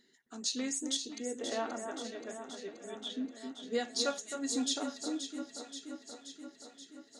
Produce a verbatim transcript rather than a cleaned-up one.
Anschließend studierte er an der Universität München Wirtschaftswissenschaften.